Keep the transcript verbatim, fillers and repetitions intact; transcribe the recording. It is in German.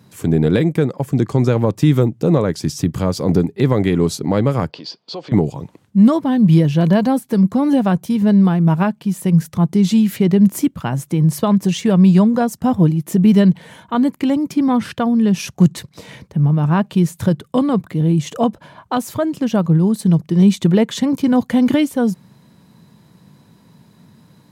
vun den Lenken a vun de Konservativen den Alexis Tsipras an den Evangelos Maimarakis. Sophie Morang. No beim Bierger, dat ass dem konservativen Maimarakis eng Strategie fir dem Tsipras den zwanzig Joer mi Jongers Paroli ze bieden, an et gelenkt ihm erstaunlech gut. Der Maimarakis tritt onopgeriecht op, as freundlicher Gelosen op den nächste Blick schenkt hier noch kein gräser